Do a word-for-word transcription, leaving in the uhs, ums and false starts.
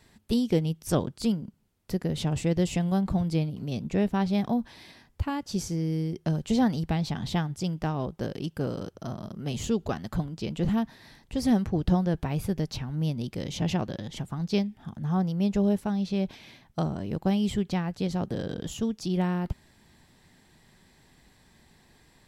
第一个，你走进这个小学的玄关空间里面，你就会发现哦，它其实呃，就像你一般想象进到的一个呃美术馆的空间，就它就是很普通的白色的墙面的一个小小的小房间，好，然后里面就会放一些呃有关艺术家介绍的书籍啦。